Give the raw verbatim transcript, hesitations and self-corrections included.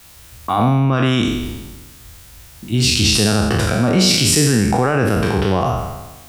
あんまり意識してなかったから、まあ、意識せずに来られたってことは